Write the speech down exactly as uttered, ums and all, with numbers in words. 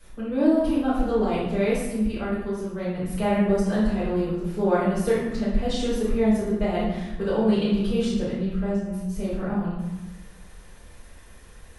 When we were looking up for the light, various skimpy articles of raiment scattered most untidily over the floor, and a certain tempestuous appearance of the bed, with only indications of any presence save her own.